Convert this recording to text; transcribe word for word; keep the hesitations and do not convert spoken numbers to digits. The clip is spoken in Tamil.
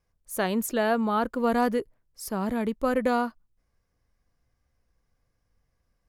சயின்ஸ்ல மார்க் வராது, சார் அடிப்பாருடா.